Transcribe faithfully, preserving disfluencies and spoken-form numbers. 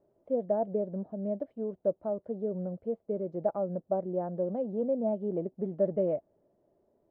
Serdar Berdimuhamedov ýurtda paýta ýygymynyň pes derejede alynıp barylýandygyna ýene nägililik bildirdi.